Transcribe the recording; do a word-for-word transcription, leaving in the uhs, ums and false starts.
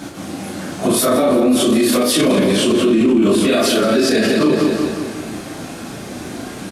Ho constatato con soddisfazione che sotto di lui lo spiazzo era deserto.